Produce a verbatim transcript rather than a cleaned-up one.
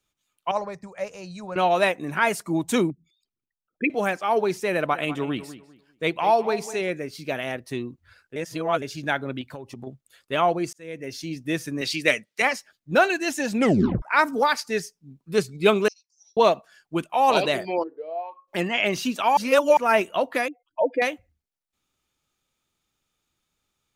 all the way through A A U and all that, and in high school too. People has always said that about Angel Reese. They've always said that she got an attitude. They say that she's not going to be coachable. They always said that she's this and that she's that. That's none of this is new. I've watched this this young lady grow up with all of that, and that, and she's all she like okay, okay.